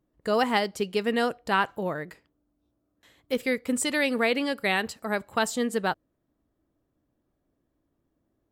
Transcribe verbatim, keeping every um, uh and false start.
go ahead to give a note dot org. If you're considering writing a grant or have questions about